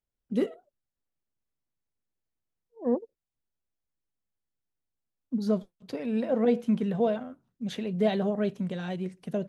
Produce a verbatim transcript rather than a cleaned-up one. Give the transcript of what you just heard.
د بالظبط ال- الرايتنج اللي هو مش الابداع، اللي هو الرايتنج العادي، كتابه